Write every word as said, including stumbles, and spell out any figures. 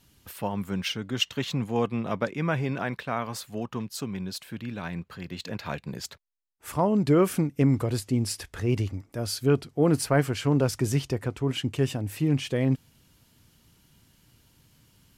Formwünsche gestrichen wurden, aber immerhin ein klares Votum zumindest für die Laienpredigt enthalten ist. Frauen dürfen im Gottesdienst predigen. Das wird ohne Zweifel schon das Gesicht der katholischen Kirche an vielen Stellen.